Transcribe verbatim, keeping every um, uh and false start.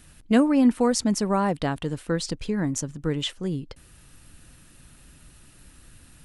No reinforcements arrived after the first appearance of the British fleet.